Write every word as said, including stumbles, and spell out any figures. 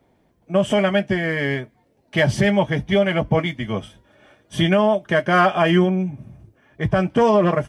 no solamente que hacemos gestiones los políticos, sino que acá hay un... están todos los